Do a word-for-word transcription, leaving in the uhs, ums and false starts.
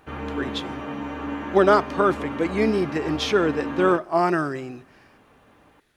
preaching. We're not perfect, but you need to ensure that they're honoring